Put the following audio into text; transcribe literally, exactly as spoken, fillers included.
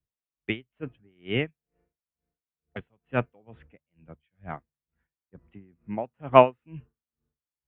B Z W, es hat sich ja da was geändert. Schau her. Ich habe die Maus heraus,